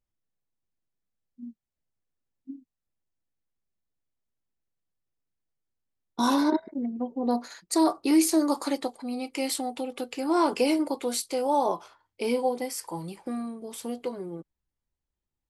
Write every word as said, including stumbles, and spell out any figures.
ああ、なるほど。じゃあ、ゆいさんが彼とコミュニケーションを取るときは、言語としては、英語ですか？日本語それとも、